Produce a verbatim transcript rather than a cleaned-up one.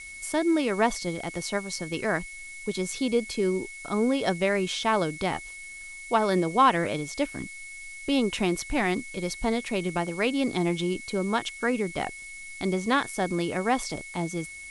suddenly arrested at the surface of the earth, which is heated to only a very shallow depth, while in the water it is different. Being transparent, it is penetrated by the radiant energy to a much greater depth, and does not suddenly arrest it, as is